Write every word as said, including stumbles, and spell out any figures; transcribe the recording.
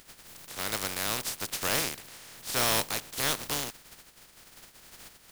kind of announced the trade. So I can't believe